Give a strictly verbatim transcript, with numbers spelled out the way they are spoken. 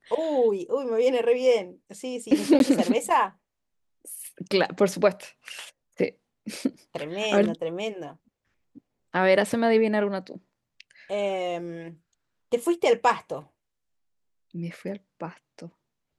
Uy, uy, me viene re bien. Sí, sí, ¿incluye cerveza? Cla- por supuesto. Sí. A ver, Tremendo, tremendo. a ver, hazme adivinar una tú. Em, Te fuiste al pasto. Me fui al pasto.